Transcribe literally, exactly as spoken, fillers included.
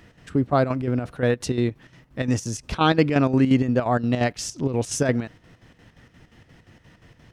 which we probably don't give enough credit to. And this is kind of going to lead into our next little segment.